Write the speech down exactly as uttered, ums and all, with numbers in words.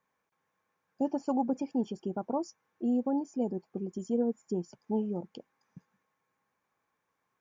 Это сугубо технический вопрос, и его не следует политизировать здесь, в Нью-Йорке.